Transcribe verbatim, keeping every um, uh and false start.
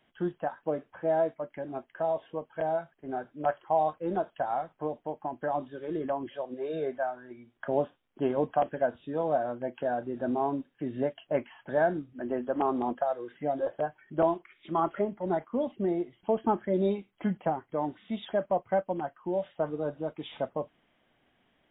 tout le carreau va être prêt. Il faut que notre corps soit prêt, et notre, notre corps et notre cœur, pour, pour qu'on puisse endurer les longues journées et dans les grosses, des hautes températures avec euh, des demandes physiques extrêmes, mais des demandes mentales aussi, en effet. Donc, je m'entraîne pour ma course, mais il faut s'entraîner tout le temps. Donc, si je ne serais pas prêt pour ma course, ça voudrait dire que je ne serais pas